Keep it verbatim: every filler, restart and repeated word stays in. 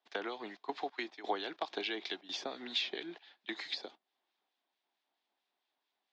est alors une copropriété royale partagée avec l'abbaye Saint-Michel de Cuxa.